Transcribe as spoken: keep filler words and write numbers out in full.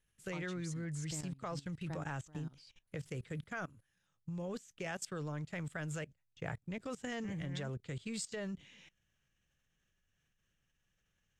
later, we would receive calls from people asking if they could come. Most guests were longtime friends like Jack Nicholson, mm-hmm. Angelica Houston.